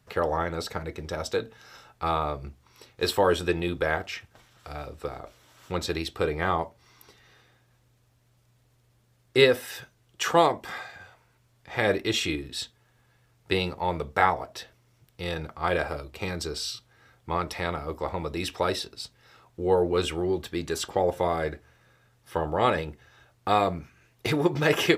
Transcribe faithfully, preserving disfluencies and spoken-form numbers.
Carolina's kind of contested. Um, as far as the new batch of uh, ones that he's putting out, if Trump had issues being on the ballot in Idaho, Kansas, Montana, Oklahoma, these places, or was ruled to be disqualified from running, um, it would make it